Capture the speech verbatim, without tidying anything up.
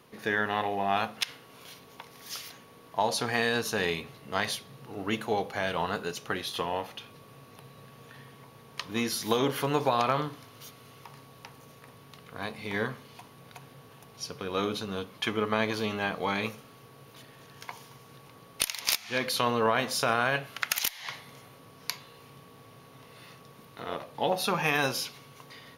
there, not a lot. Also has a nice recoil pad on it that's pretty soft. These load from the bottom right here. Simply loads in the tubular magazine that way. Ejects on the right side. Uh, also has